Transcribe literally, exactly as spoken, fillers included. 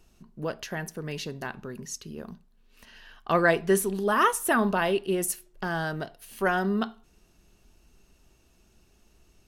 what transformation that brings to you. All right, this last soundbite is um, from